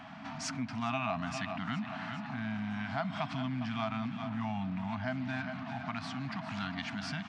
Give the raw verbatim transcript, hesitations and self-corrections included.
sıkıntılara rağmen sektörün hem katılımcıların yoğunluğu hem de operasyonun çok güzel geçmesi